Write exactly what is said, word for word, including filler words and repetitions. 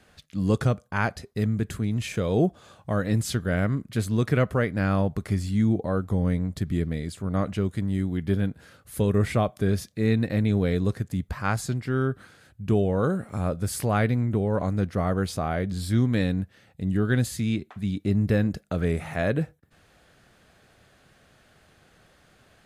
look up at In Between Show, our Instagram. Just look it up right now because you are going to be amazed. We're not joking you. We didn't Photoshop this in any way. Look at the passenger door, uh, the sliding door on the driver's side. Zoom in and you're going to see the indent of a head.